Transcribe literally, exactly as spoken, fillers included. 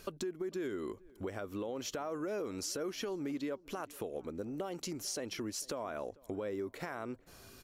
What did we do? We have launched our own social media platform in the nineteenth century style, where you can